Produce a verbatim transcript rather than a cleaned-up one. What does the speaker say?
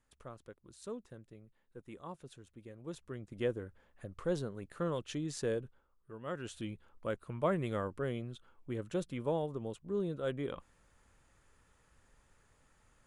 This prospect was so tempting that the officers began whispering together, and presently Colonel Cheese said, "Your Majesty, by combining our brains, we have just evolved the most brilliant idea."